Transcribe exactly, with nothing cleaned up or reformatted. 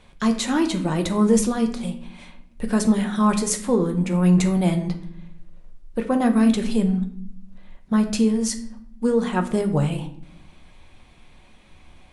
I try to write all this lightly, because my heart is full and drawing to an end. But when I write of him, my tears will have their way.